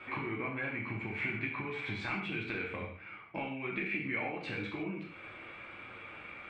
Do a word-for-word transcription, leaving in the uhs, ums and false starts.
Det kunne jo godt være, at vi kunne få flyttet det kursus til Samsø i stedet for. Og det fik vi overtalt skolen.